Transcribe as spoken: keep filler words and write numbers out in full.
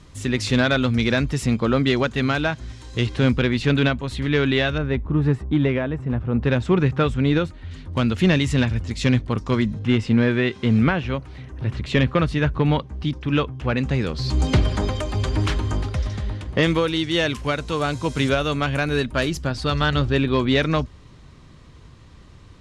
Seleccionar a los migrantes en Colombia y Guatemala, esto en previsión de una posible oleada de cruces ilegales en la frontera sur de Estados Unidos cuando finalicen las restricciones por COVID diecinueve en mayo, restricciones conocidas como Título cuarenta y dos. En Bolivia, el cuarto banco privado más grande del país pasó a manos del gobierno